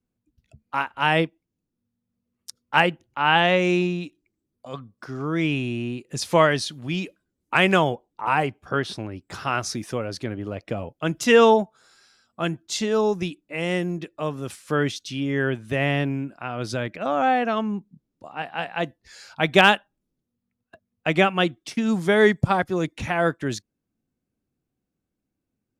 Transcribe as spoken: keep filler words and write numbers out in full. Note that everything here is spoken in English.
I I I I agree as far as we I know I personally constantly thought I was gonna be let go until until the end of the first year. Then I was like, all right, I'm I I I, I got I got my two very popular characters